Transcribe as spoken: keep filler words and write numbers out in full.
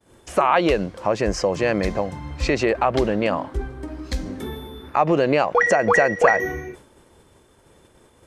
傻眼，好险手现在没动。谢谢阿布的尿，阿布的尿赞赞赞。